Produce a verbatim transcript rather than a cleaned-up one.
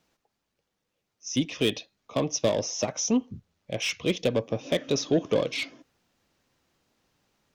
Siegfried kommt zwar aus Sachsen, er spricht aber perfektes Hochdeutsch.